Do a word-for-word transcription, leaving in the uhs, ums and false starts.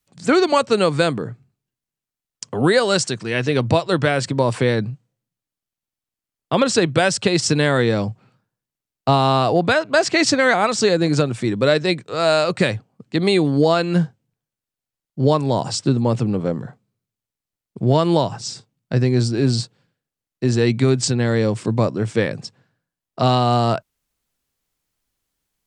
through the month of November, realistically, I think a Butler basketball fan, I'm going to say best case scenario. Uh, well, best, best case scenario, honestly, I think is undefeated, but I think, uh, okay, give me one, one loss through the month of November. One loss, I think is, is, is a good scenario for Butler fans. Uh,